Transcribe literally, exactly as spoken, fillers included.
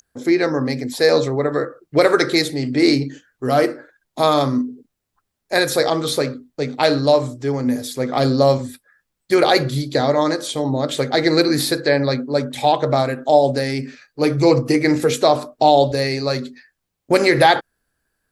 freedom or making sales or whatever, whatever the case may be. Right. Um, and it's like, I'm just like, like, I love doing this. Like, I love, dude, I geek out on it so much. Like, I can literally sit there and like, like talk about it all day, like go digging for stuff all day. Like when you're that